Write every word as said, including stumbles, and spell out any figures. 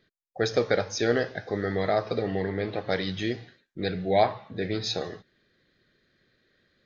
Questa operazione è commemorata da un monumento a Parigi, nel Bois de Vincennes.